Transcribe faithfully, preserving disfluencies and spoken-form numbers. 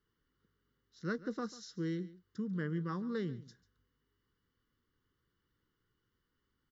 Select the fastest way to Marymount Lane.